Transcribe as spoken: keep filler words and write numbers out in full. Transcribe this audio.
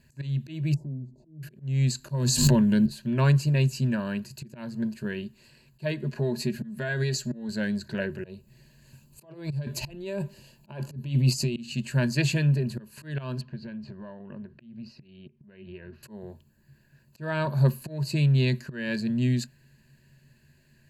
the B B C's chief news correspondent from nineteen eighty-nine to two thousand three, Kate reported from various war zones globally. Following her tenure at the B B C, she transitioned into a freelance presenter role on the B B C Radio four. Throughout her fourteen-year career as a news